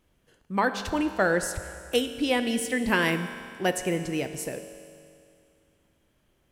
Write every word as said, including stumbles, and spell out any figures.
March twenty-first, eight p.m. Eastern Time. Let's get into the episode.